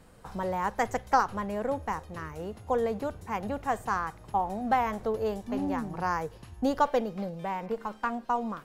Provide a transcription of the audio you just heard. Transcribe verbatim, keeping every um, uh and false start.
มาแล้วแต่จะกลับมาในรูปแบบไหนกลยุทธ์แผนยุทธศาสตร์ของแบรนด์ตัวเองเป็นอย่างไรนี่ก็เป็นอีกหนึ่งแบรนด์ที่เขาตั้งเป้าหมาย